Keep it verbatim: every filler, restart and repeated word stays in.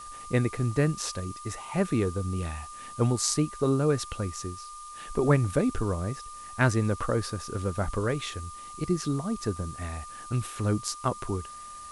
in the condensed state is heavier than the air and will seek the lowest places, but when vaporized, as in the process of evaporation, it is lighter than air and floats upward.